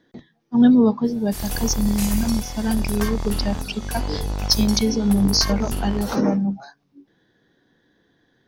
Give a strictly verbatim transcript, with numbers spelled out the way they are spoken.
Bamwe mu bakozi batakaza imirimo n'amafaranga ibihugu bya Afurika byinjiza mu misoro aragabanuka